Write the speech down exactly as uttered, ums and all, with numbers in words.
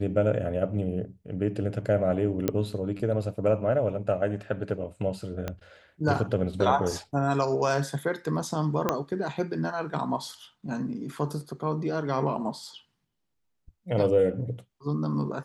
بلد، يعني ابني البيت اللي انت بتتكلم عليه والاسره دي كده مثلا في بلد معينه، ولا انت عادي تحب تبقى في مصر ده؟ دي لا، خطه بالنسبه لك بالعكس، كويسه؟ انا لو سافرت مثلا بره او كده احب ان انا ارجع مصر، يعني فتره التقاعد دي ارجع بقى مصر. انا يعني زيك برضه. اظن لما ابقى